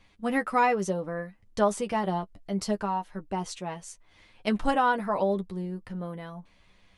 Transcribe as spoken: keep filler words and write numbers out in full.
When her cry was over, Dulcie got up and took off her best dress and put on her old blue kimono.